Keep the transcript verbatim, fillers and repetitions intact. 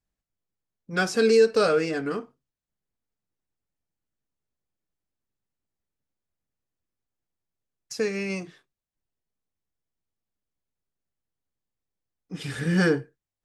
No ha salido todavía, ¿no? Sí.